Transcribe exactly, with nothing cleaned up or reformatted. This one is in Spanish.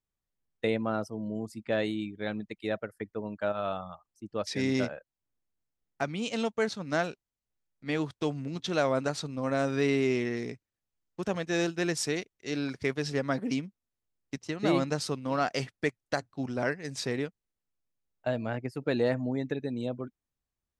temas o música y realmente queda perfecto con cada situación y Sí, cada... a mí en lo personal me gustó mucho la banda sonora de justamente del D L C. El jefe se llama Grimm, que tiene una Sí, banda sonora espectacular, en serio. además de que su pelea es muy entretenida